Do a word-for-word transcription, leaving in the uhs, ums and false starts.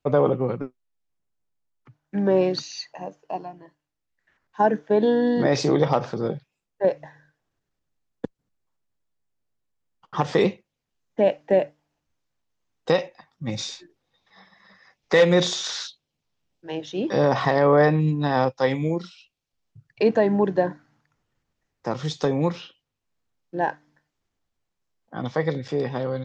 ده ولا جوه؟ مش هسأل أنا. حرف ال ماشي، قولي حرف زي تاء. حرف ايه؟ تاء تاء. تاء. ماشي. تامر. ماشي. آه حيوان آه تيمور. ايه تيمور ده؟ تعرفيش تيمور؟ لا. انا فاكر ان في حيوان